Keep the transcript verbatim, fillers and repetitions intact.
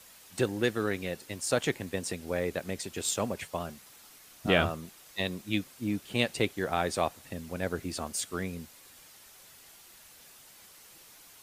delivering it in such a convincing way that makes it just so much fun. Yeah. Um, and you you can't take your eyes off of him whenever he's on screen.